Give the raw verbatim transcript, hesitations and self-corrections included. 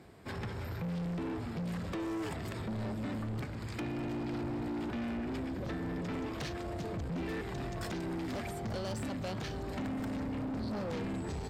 Elizabeth Hall.